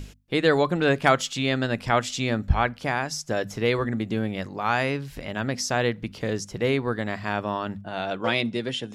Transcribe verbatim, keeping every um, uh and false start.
Hey there, welcome to the Couch G M and the Couch G M podcast. Uh, today we're going to be doing it live, and I'm excited because today we're going to have on uh, Ryan Divish of